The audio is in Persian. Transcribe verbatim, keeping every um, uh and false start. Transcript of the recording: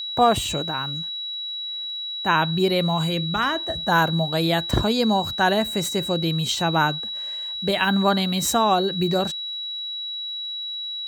پاش شدن. تعبیر محبت در موقعیت‌های مختلف استفاده می شود. به عنوان مثال بیدار